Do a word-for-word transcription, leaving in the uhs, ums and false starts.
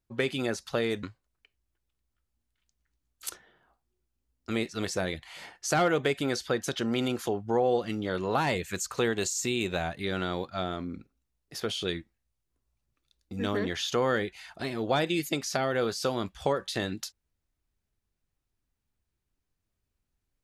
baking has played. Let me let me say that again. Sourdough baking has played such a meaningful role in your life. It's clear to see that, you know, um, especially knowing mm-hmm. your story. Why do you think sourdough is so important